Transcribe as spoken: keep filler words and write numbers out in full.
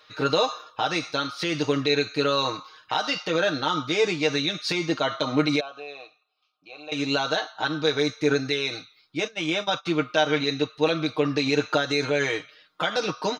இருக்கிறதோ அதைத்தான் செய்து கொண்டிருக்கிறோம். அதை தவிர நாம் வேறு எதையும் செய்து காட்ட முடியாது. எல்லை இல்லாத அன்பை வைத்திருந்தேன், என்னை ஏமாற்றி விட்டார்கள் என்று புலம்பிக் கொண்டு இருக்காதீர்கள். கடலுக்கும்